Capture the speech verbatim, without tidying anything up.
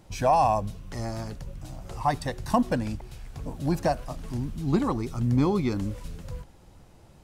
job at a high-tech company, we've got uh, literally a million